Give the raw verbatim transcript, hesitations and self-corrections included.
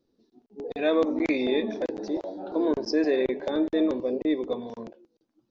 yarababwiye ati ko munsezereye kandi numva ndibwa mu nda